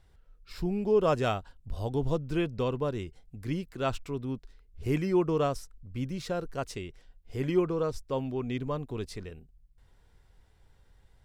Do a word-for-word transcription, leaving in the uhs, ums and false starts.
শুঙ্গ রাজা ভগভদ্রের দরবারে গ্রীক রাষ্ট্রদূত হেলিওডোরাস বিদিশার কাছে হেলিওডোরাস স্তম্ভ নির্মাণ করেছিলেন।